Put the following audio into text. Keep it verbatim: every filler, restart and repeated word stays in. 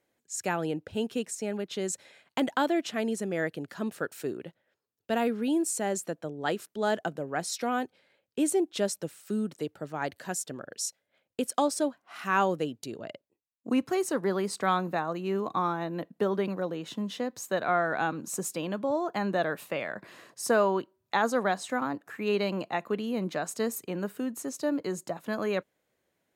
scallion pancake sandwiches, and other Chinese American comfort food. But Irene says that the lifeblood of the restaurant isn't just the food they provide customers. It's also how they do it. We place a really strong value on building relationships that are um, sustainable and that are fair. So as a restaurant, creating equity and justice in the food system is definitely a